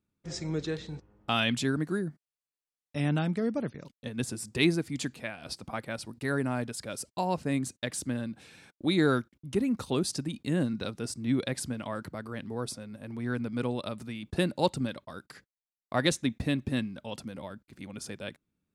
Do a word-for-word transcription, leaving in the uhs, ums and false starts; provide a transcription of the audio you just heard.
Practicing magician. I'm Jeremy Greer. And I'm Gary Butterfield. And this is Days of Future Cast, the podcast where Gary and I discuss all things X-Men. We are getting close to the end of this new X-Men arc by Grant Morrison, and we are in the middle of the penultimate arc. Or I guess the pen-pen ultimate arc, if you want to say that.